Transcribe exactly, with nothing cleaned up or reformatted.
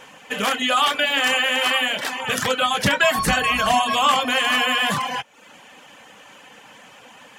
دنیامه به خدا که بهترین آقامه